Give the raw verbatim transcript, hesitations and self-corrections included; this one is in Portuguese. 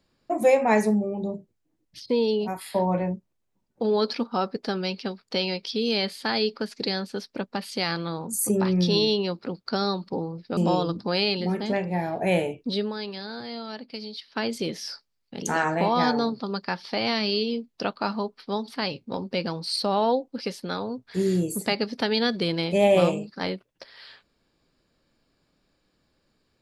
não vê mais o mundo Sim, lá fora. um outro hobby também que eu tenho aqui é sair com as crianças para passear no pro Sim, parquinho, pro campo, jogar bola sim, com eles, muito né? legal. É, De manhã é a hora que a gente faz isso. Eles ah, acordam, legal. tomam café, aí troca a roupa, vamos sair. Vamos pegar um sol, porque senão não Isso. pega vitamina D, né? Vamos, É, aí